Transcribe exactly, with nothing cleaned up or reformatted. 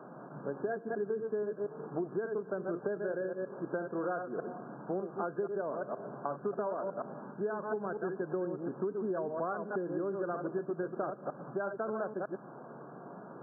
În ceea ce privește bugetul pentru T V R și pentru radio, spun a zecea oară, a suta oară, și acum aceste două instituții iau bani serioși de la bugetul de stat. Și asta nu le afectează.